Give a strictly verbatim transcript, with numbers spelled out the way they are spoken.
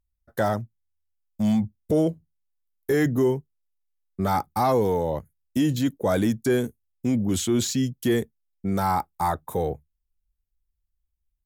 aka mpụ ego na aghụghọ iji kwalite nguzosi ike na akụ.